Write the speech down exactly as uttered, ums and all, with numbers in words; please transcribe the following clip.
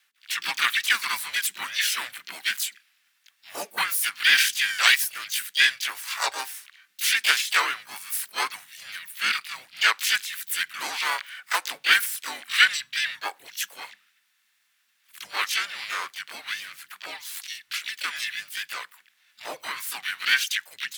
Czy potraficie zrozumieć poniższą wypowiedź? Mogłem się wreszcie najsnąć w Nięczo w Chabow, przytaśniałem go ze składu w innym wyrtlu naprzeciw cyglarza, a to bez to, że mi bimba uciekła. W tłumaczeniu na typowy język polski brzmi to mniej więcej tak. Mogłem sobie wreszcie kupić